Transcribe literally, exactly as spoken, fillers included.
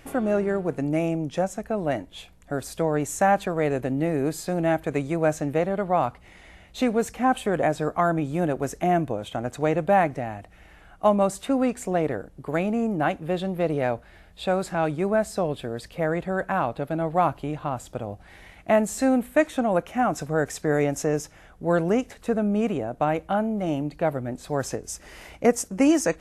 Familiar with the name Jessica Lynch. Her story saturated the news soon after the U S invaded Iraq. She was captured as her Army unit was ambushed on its way to Baghdad. Almost two weeks later, grainy night vision video shows how U S soldiers carried her out of an Iraqi hospital. And soon fictional accounts of her experiences were leaked to the media by unnamed government sources. It's these